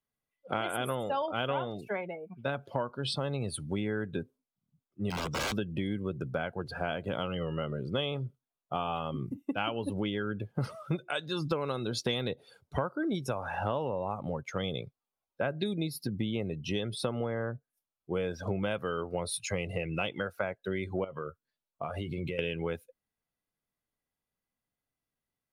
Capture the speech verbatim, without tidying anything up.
I, I don't. So I don't. That Parker signing is weird. That, you know, the other dude with the backwards hat. I don't even remember his name. Um, that was weird. I just don't understand it. Parker needs a hell of a lot more training. That dude needs to be in a gym somewhere with whomever wants to train him. Nightmare Factory, whoever uh, he can get in with.